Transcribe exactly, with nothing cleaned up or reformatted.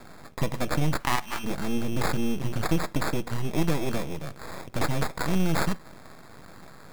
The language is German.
Kooperationspartnern, die einen so ein bisschen hinters Licht geführt haben, oder, oder, oder. Das heißt, eigentlich hat